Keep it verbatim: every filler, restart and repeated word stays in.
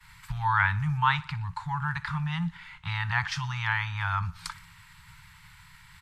for a new mic and recorder to come in, and actually I um,